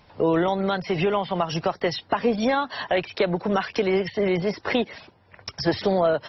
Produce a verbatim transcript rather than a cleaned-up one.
Au lendemain de ces violences en marge du cortège parisien, avec ce qui a beaucoup marqué les, les esprits, ce sont euh,